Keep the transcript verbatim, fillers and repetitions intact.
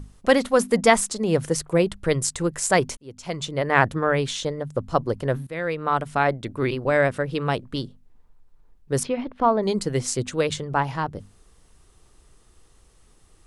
But it was the destiny of this great prince to excite the attention and admiration of the public in a very modified degree wherever he might be. Monsieur had fallen into this situation by habit.